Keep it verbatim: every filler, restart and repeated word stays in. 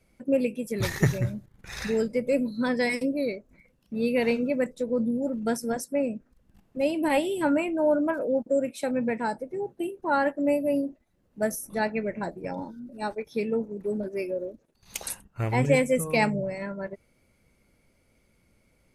में लेके चले गए कहीं। बोलते थे वहां जाएंगे, ये करेंगे बच्चों को दूर बस बस में। नहीं भाई, हमें नॉर्मल ऑटो रिक्शा में बैठाते थे, वो कहीं पार्क में कहीं बस जाके बैठा दिया वहां, यहाँ पे खेलो कूदो मजे करो। ऐसे हमने ऐसे तो स्कैम हुए हैं हमारे।